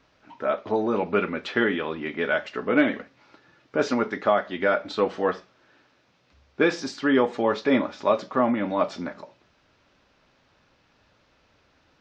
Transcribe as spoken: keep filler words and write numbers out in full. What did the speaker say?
that whole little bit of material you get extra. But anyway, pissing with the caulk you got and so forth. This is three oh four stainless. Lots of chromium, lots of nickel.